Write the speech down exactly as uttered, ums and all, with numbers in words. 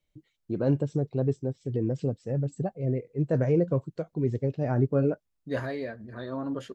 يبقى انت اسمك لابس نفس اللي الناس لابساه، بس لا يعني انت بعينك المفروض تحكم اذا كانت لايقه عليك ولا لا. دي حقيقة، دي حقيقة، وأنا بشوف